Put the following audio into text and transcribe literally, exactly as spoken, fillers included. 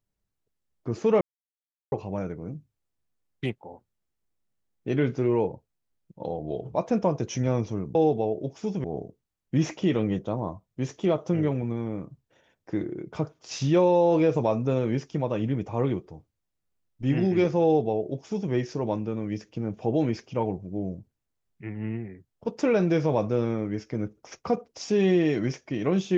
그 술을 가봐야 되거든. 그니까. 예를 들어, 어, 뭐, 바텐더한테 중요한 술, 어, 뭐, 옥수수, 뭐, 위스키 이런 게 있잖아. 위스키 같은 응. 경우는 그 각 지역에서 만드는 위스키마다 이름이 다르게 붙어. 응, 응, 미국에서 뭐 옥수수 베이스로 만드는 위스키는 버번 위스키라고 부르고, 응. 스코틀랜드에서 만드는 위스키는 스카치 위스키 이런 식으로